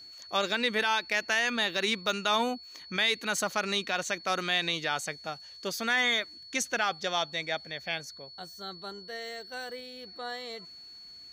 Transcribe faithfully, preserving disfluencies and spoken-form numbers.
और गनी भिरा कहता है मैं गरीब बंदा हूँ, मैं इतना सफ़र नहीं कर सकता और मैं नहीं जा सकता। तो सुनाए किस तरह आप जवाब देंगे अपने फैंस को। असा बंदे गरीब